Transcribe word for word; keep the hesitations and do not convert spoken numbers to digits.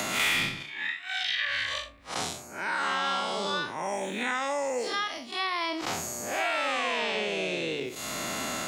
Oh, oh no! Not again! Hey!